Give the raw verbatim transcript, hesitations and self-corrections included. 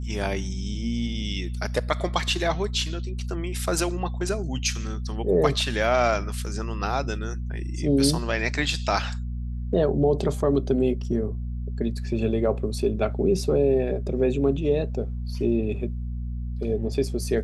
E aí, até para compartilhar a rotina, eu tenho que também fazer alguma coisa útil, né? Então, eu vou É, compartilhar não fazendo nada, né? Aí o pessoal sim. não vai nem acreditar. É, uma outra forma também que eu acredito que seja legal para você lidar com isso é através de uma dieta. Você, re- é, não sei se você